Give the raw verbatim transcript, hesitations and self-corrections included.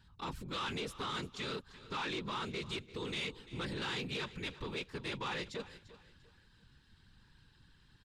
अफगानिस्तान च तालिबान दी जित्तू ने महिलाएं गी अपने भविक्ख दे बारे च